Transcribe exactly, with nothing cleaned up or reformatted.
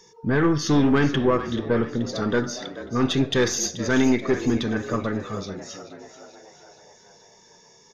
Merrill soon went to work developing standards, launching tests, designing equipment, and uncovering hazards.